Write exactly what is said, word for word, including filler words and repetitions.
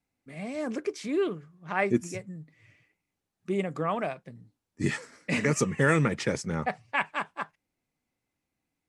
Man, look at you. High it's, getting being a grown up and yeah, I got some hair on my chest now.